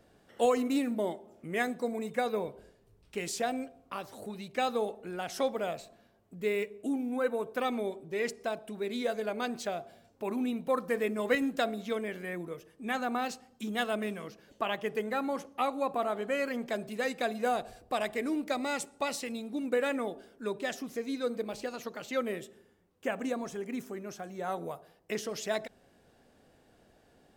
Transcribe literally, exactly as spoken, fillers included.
Hoy mismo me han comunicado que se han adjudicado las obras de un nuevo tramo de esta tubería de La Mancha por un importe de noventa millones de euros, nada más y nada menos, para que tengamos agua para beber en cantidad y calidad, para que nunca más pase ningún verano lo que ha sucedido en demasiadas ocasiones, que abríamos el grifo y no salía agua. Eso se ha